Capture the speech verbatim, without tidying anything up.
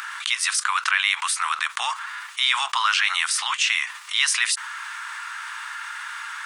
Кидзевского троллейбусного депо и его положение в случае, если...